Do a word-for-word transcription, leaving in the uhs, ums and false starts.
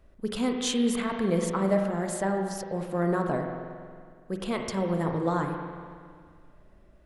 We can't choose happiness either for ourselves or for another. We can't tell without a lie.